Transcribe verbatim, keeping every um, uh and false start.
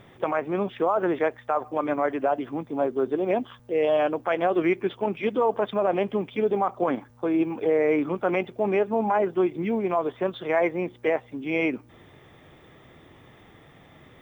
mais minuciosa, já que estava com uma menor de idade junto em mais dois elementos. É, no painel do veículo escondido, aproximadamente um quilo de maconha. Foi é, juntamente com o mesmo, mais dois mil e novecentos reais em espécie, em dinheiro.